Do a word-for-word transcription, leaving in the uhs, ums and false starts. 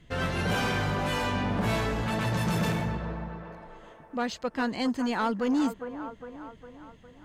Başbakan Anthony Albanese